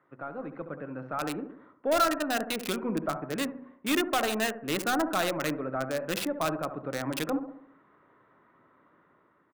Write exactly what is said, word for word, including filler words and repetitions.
வைக்கப்பட்டிருந்த சாலையில் போராளிகள் நடத்திய ஷெல்குண்டு தாக்குதலில் இரு படையினர் லேசான காயம் அடைந்துள்ளதாக ரஷ்ய பாதுகாப்புத்துறை அமைச்சகம்